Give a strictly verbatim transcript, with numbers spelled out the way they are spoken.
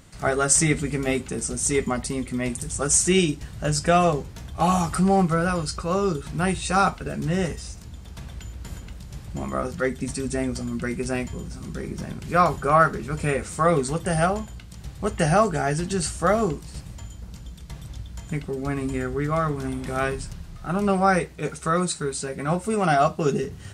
Alright, let's see if we can make this. Let's see if my team can make this. Let's see. Let's go. Oh, come on, bro. That was close. Nice shot, but that missed. Come on, bro. Let's break these dude's ankles. I'm going to break his ankles. I'm going to break his ankles. Y'all garbage. Okay, it froze. What the hell? What the hell, guys? It just froze. I think we're winning here. We are winning, guys. I don't know why it froze for a second. Hopefully when I upload it,